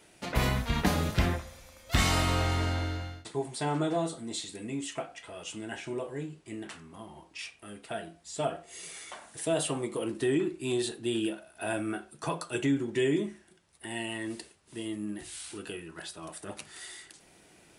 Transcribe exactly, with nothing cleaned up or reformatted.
Paul from Sound Mobiles, and this is the new scratch cards from the National Lottery in March. Okay, so the first one we've got to do is the um, Cock-a-Doodle-Doo, and then we'll go do the rest after.